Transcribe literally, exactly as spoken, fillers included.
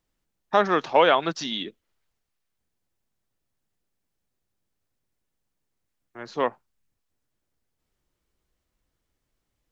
它是陶阳的记忆，没错儿。